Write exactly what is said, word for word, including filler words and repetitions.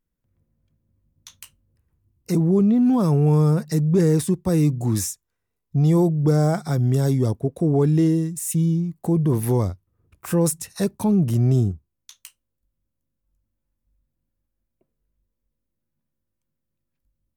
Èwo nínú àwọn ẹgbẹ́ Super Eagles ni ó gba àmì ayò àkọ́kọ́ wọlé sí Côte d'Ivoire? Trust-Ekong ni.